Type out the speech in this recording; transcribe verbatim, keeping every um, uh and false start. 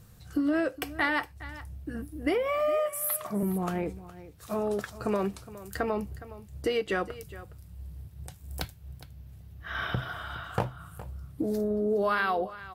Look at this. Oh my. Oh, come on. Come on. Come on. Come on. Do your job. Do your job. Wow.